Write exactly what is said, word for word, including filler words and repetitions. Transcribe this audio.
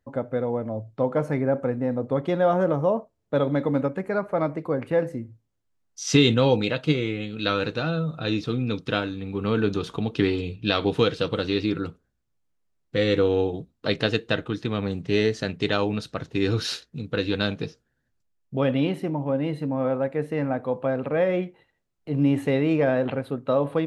Boca, pero bueno, toca seguir aprendiendo. ¿Tú a quién le vas de los dos? Pero me comentaste que eras fanático del Chelsea. Sí, no, mira que la verdad ahí soy neutral, ninguno de los dos como que le hago fuerza, por así decirlo. Pero hay que aceptar que últimamente se han tirado unos partidos impresionantes. Buenísimos, buenísimos, de verdad que sí, en la Copa del Rey, eh, ni se diga, el resultado fue